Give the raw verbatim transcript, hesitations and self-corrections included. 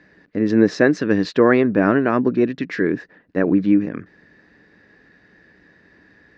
It is in the sense of a historian bound and obligated to truth that we view him.